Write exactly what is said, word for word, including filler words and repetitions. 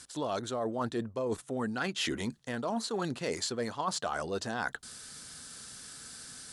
Slugs are wanted both for night shooting and also in case of a hostile attack.